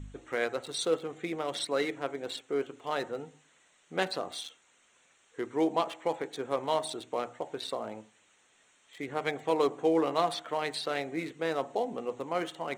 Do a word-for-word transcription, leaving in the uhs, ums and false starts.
the prayer that a certain female slave, having a spirit of python, met us, who brought much profit to her masters by prophesying. She, having followed Paul and us, cried, saying, These men are bondmen of the Most High